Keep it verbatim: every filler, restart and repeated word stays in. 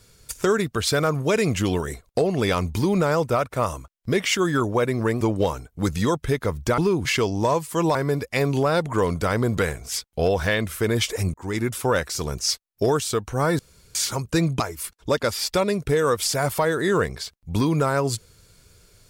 thirty percent on wedding jewelry, only on Blue Nile dot com. Make sure your wedding ring the one with your pick of di- Blue she'll love for diamond and lab-grown diamond bands. All hand-finished and graded for excellence. Or surprise something life, like a stunning pair of sapphire earrings. Blue Nile's